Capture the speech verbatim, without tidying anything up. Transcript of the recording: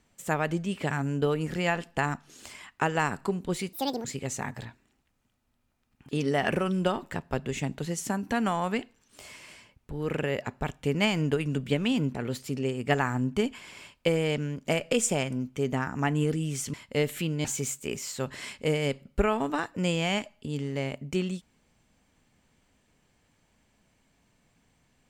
stava dedicando in realtà alla composizione di musica sacra. Il rondò K duecentosessantanove, pur appartenendo indubbiamente allo stile galante, eh, è esente da manierismo eh, fine a se stesso. Eh, prova ne è il delicato